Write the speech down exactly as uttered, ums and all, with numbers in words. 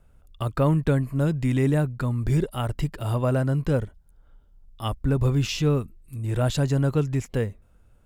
अकाऊंटंटनं दिलेल्या गंभीर आर्थिक अहवालानंतर आपलं भविष्य निराशाजनकच दिसतंय.